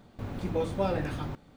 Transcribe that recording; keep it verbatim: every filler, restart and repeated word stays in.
คีย์บอสว่าอะไรนะครับ